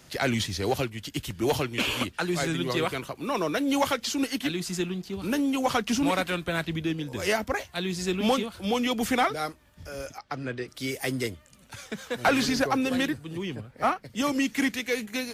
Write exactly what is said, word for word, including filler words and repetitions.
ci Aliou Cissé waxal ñu ci équipe bi waxal ñu ci Aliou Cissé luñ ci wax non non nañ ñu waxal ci suñu équipe Aliou Cissé luñ ci wax nañ ñu waxal ci suñu moo raté woon penalty bi deux mille deux et après Aliou Cissé luñ ci wax moo yóbbu final am na de kii ay njeñ Aliou Cissé am na mérite ah yow mi critique